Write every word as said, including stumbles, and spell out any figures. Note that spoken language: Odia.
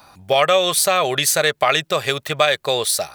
ବଡ଼ଓଷା ଓଡ଼ିଶାରେ ପାଳିତ ହେଉଥିବା ଏକ ଓଷା ।